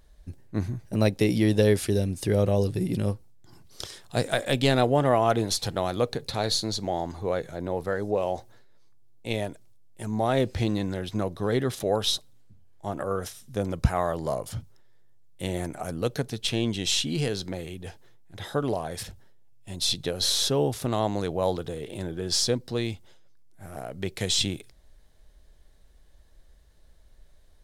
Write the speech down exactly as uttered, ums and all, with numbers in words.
mm-hmm. and like that you're there for them throughout all of it, you know. I, I again, I want our audience to know. I look at Tyson's mom, who I, I know very well, and in my opinion, there's no greater force on earth than the power of love. And I look at the changes she has made in her life, and she does so phenomenally well today. And it is simply uh, because she